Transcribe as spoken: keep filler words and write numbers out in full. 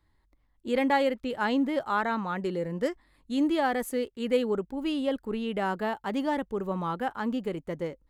இரண்டாயிரத்தி ஐந்து-ஆறாம் ஆண்டிலிருந்து இந்திய அரசு இதை ஒரு புவியியல் குறியீடாக அதிகாரப்பூர்வமாக அங்கீகரித்தது.